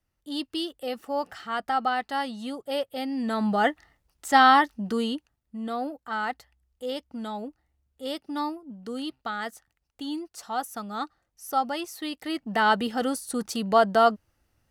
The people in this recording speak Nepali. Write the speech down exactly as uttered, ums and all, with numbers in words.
इपिएफओ खाताबाट युएएन नम्बर चार दुई नौ आठ एक नौ एक नौ दुई पाँच तिन छसँग सबै स्वीकृत दावीहरू सूचीबद्ध